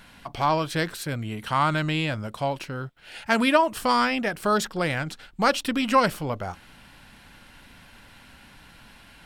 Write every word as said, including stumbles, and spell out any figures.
politics and the economy and the culture, and we don't find at first glance much to be joyful about.